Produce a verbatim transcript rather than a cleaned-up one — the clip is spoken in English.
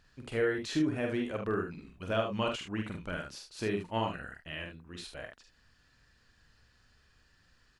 carry too heavy a burden without much recompense, save honor and respect.